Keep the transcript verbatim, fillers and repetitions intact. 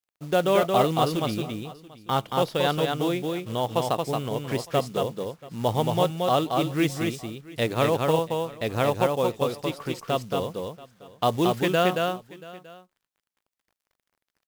বাগদাদৰ আল মাসুদি আঠশ ছয়ানব্বৈ নশ ছাপন্ন খ্ৰীষ্টাব্দ, মহম্মদ আল ইদ্ৰিছি এঘাৰশ এঘাৰশ পঁয়ষষ্ঠি খ্ৰীষ্টাব্দ, আবুল ফেদা